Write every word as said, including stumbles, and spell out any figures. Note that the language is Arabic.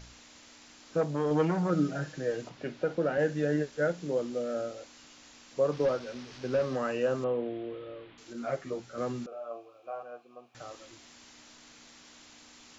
طب وبالنسبة للأكل يعني كنت بتاكل عادي أي أكل ولا برضو بلان معينة و- للأكل والكلام ده، ولا لا أنا لازم أمشي على